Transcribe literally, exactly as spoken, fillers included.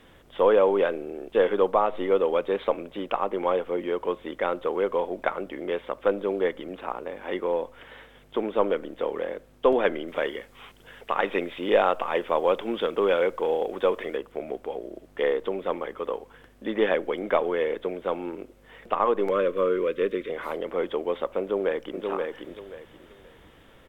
所有人即係去到巴士嗰度，或者甚至打電話入去約個時間做一個好簡短嘅十分鐘嘅檢查呢，喺個中心入面做呢，都係免費嘅。大城市啊、大埠啊，通常都有一個澳洲聽力服務部嘅中心喺嗰度。呢啲係永久嘅中心，打個電話入去或者直情行入去做個十分鐘嘅檢查嘅檢查嘅。